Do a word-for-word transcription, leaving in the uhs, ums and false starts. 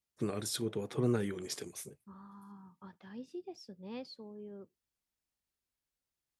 のある仕事は取らないようにしてますね。ああ、あ、大事ですね、そういう